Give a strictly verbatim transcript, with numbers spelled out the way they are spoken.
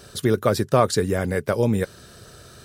vilkaisi taakse jääneitä omia